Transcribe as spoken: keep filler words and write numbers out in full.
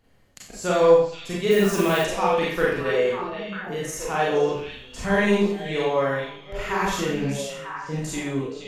So, to get into my topic for today, it's titled, Turning Your Passions into